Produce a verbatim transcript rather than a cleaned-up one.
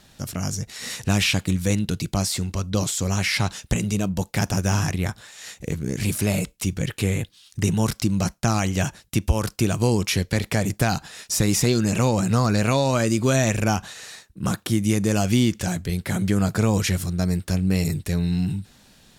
la frase, lascia che il vento ti passi un po' addosso, lascia, prendi una boccata d'aria, eh, rifletti, perché dei morti in battaglia ti porti la voce, per carità, sei, sei un eroe, no? L'eroe di guerra, ma chi diede la vita ebbe in cambio una croce, fondamentalmente, un